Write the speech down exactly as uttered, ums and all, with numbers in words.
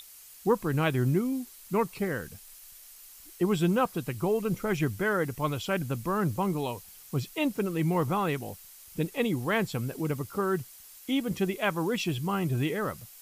Werper neither knew nor cared. It was enough that the golden treasure buried upon the site of the burned bungalow was infinitely more valuable than any ransom that would have occurred even to the avaricious mind of the Arab.